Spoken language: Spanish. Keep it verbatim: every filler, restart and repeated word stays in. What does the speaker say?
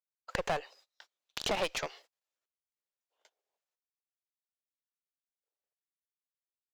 ¿Qué tal? ¿Qué has hecho?